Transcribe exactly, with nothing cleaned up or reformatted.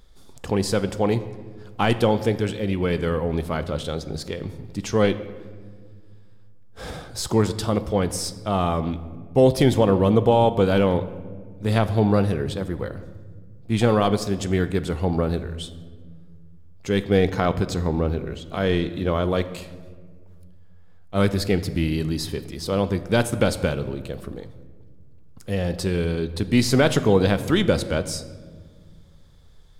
twenty-seven twenty. I don't think there's any way there are only five touchdowns in this game. Detroit scores a ton of points. Um, both teams want to run the ball, but I don't. They have home run hitters everywhere. Bijan Robinson and Jahmyr Gibbs are home run hitters. Drake May and Kyle Pitts are home run hitters. I, you know, I like, I like this game to be at least fifty. So I don't think that's the best bet of the weekend for me. And to to be symmetrical and to have three best bets,